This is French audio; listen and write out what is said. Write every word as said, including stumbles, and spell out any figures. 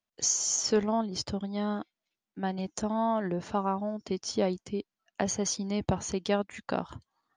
Selon l'historien Manéthon, le pharaon Téti a été assassiné par ses gardes du corps.